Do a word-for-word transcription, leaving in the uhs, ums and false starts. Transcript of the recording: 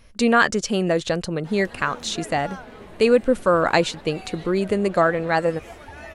"Do not detain those gentlemen here, Count," she said. "They would prefer, I should think, to breathe in the garden rather than..."